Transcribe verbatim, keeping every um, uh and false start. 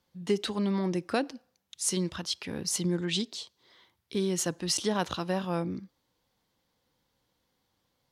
détournement des codes. C'est une pratique euh, sémiologique et ça peut se lire à travers euh,